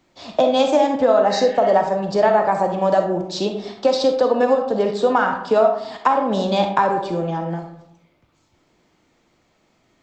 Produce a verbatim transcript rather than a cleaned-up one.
È esempio la scelta della famigerata casa di moda Gucci, che ha scelto come volto del suo marchio Armine Arutunian.